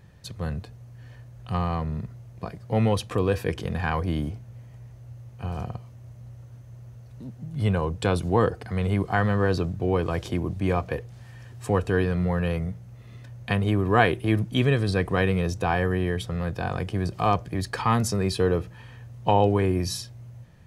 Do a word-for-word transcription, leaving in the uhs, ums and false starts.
disciplined, um, like almost prolific in how he, uh, you know, does work. I mean, he. I remember as a boy, like he would be up at four thirty in the morning, and he would write. He would, even if it was like writing in his diary or something like that. Like he was up. He was constantly sort of always